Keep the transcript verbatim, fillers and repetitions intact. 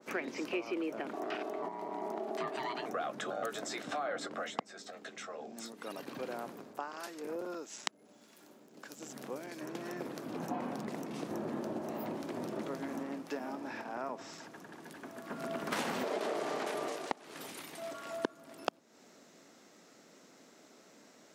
Prints in case you need them. Route to emergency fire suppression system controls. We're gonna put out fires, cause it's burning. Burning down the house.